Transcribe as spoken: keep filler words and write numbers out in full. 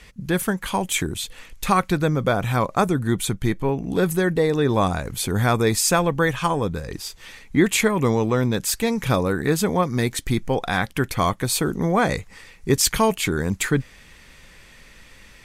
different cultures. Talk to them about how other groups of people live their daily lives or how they celebrate holidays. Your children will learn that skin color isn't what makes people act or talk a certain way. It's culture and tradition.